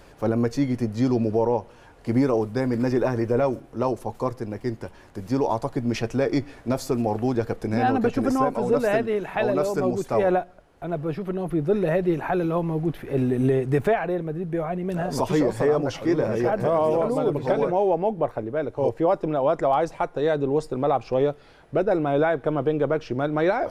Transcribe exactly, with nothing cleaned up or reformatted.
فلما تيجي تديله مباراه كبيره قدام النادي الاهلي ده، لو لو فكرت انك انت تديله اعتقد مش هتلاقي نفس المردود يا كابتن هاني. انا بشوف ان هو في ظل هذه الحاله اللي هو موجود فيها، لا انا بشوف ان هو في ظل هذه الحاله اللي هو موجود في اللي دفاع ريال مدريد بيعاني منها. صحيح، هي مشكله. هي انا بتكلم هو مجبر، خلي بالك هو في وقت من الاوقات لو عايز حتى يعدل وسط الملعب شويه، بدل ما يلاعب كامافينجا باك شمال ما يلعب